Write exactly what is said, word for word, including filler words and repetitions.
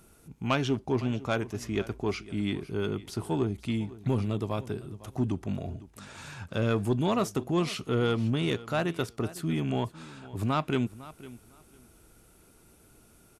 Майже в кожному карітасі є також і е, психолог, який може надавати таку допомогу. Е, воднораз також е, ми, як Карітас, працюємо в напрямку